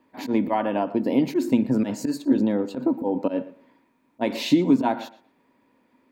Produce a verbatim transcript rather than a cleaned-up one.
actually brought it up. It's interesting because my sister is neurotypical, but like she was actually